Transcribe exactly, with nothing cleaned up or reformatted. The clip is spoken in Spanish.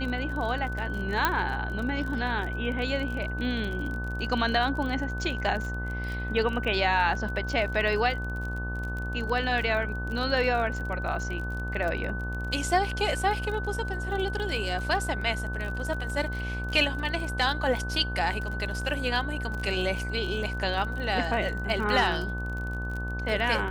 ni me dijo hola, nada, no me dijo nada. Y desde ahí yo dije, mmm. Y como andaban con esas chicas, yo como que ya sospeché, pero igual, igual no debería haber, no debió haberse portado así, creo yo. Y ¿sabes qué? ¿Sabes qué me puse a pensar el otro día? Fue hace meses, pero me puse a pensar que los manes estaban con las chicas y como que nosotros llegamos y como que les, les cagamos la, el, el plan. ¿Será?